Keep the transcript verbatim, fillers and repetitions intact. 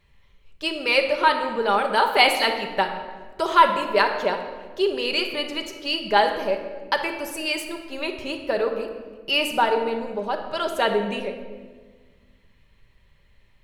ਕਿ ਮੈਂ ਤੁਹਾਨੂੰ ਬੁਲਾਉਣ ਦਾ ਫੈਸਲਾ ਕੀਤਾ। ਤੁਹਾਡੀ ਵਿਆਖਿਆ ਕਿ ਮੇਰੇ ਫਰਿੱਜ ਵਿੱਚ ਕੀ ਗਲਤ ਹੈ ਅਤੇ ਤੁਸੀਂ ਇਸ ਨੂੰ ਕਿਵੇਂ ਠੀਕ ਕਰੋਗੇ, ਇਸ ਬਾਰੇ ਮੈਨੂੰ ਬਹੁਤ ਭਰੋਸਾ ਦਿੰਦੀ ਹੈ।